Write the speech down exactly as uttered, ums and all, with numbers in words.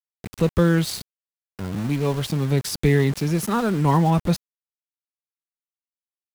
Clippers. Um, we go over some of his experiences. It's not a normal episode.